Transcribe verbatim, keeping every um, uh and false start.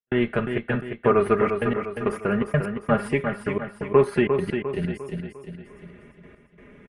конференции по разоружению и распространению на все ключевые вопросы и деятельности.